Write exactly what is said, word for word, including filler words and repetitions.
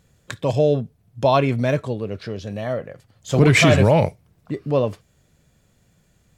the whole body of medical literature is a narrative. So what if she's of, wrong? Well, of